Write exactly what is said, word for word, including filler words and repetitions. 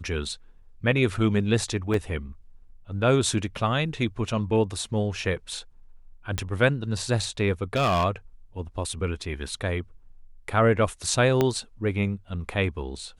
soldiers, many of whom enlisted with him, and those who declined he put on board the small ships, and to prevent the necessity of a guard, or the possibility of escape, carried off the sails, rigging, and cables.